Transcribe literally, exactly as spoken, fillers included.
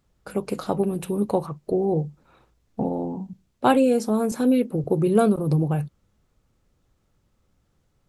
그렇게 가보면 좋을 것 같고, 어, 파리에서 한 삼 일 보고 밀라노로 넘어갈